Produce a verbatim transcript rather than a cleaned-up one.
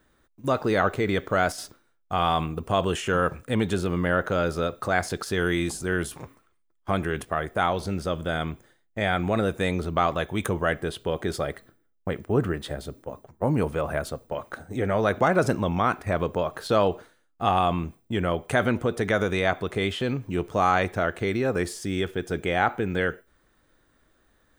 Luckily, Arcadia Press, um, the publisher, Images of America is a classic series. There's hundreds, probably thousands of them. And one of the things about, like, we could write this book is like, wait, Woodridge has a book. Romeoville has a book. You know, like, why doesn't Lamont have a book? So, um, you know, Kevin put together the application. You apply to Arcadia. They see if it's a gap in their